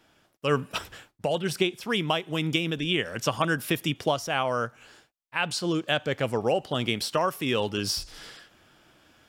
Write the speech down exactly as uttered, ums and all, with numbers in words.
They're, Baldur's Gate three might win Game of the Year. It's a one hundred fifty plus hour absolute epic of a role-playing game. Starfield is